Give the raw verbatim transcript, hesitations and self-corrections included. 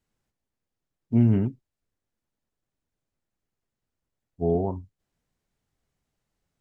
Uhum. Boa.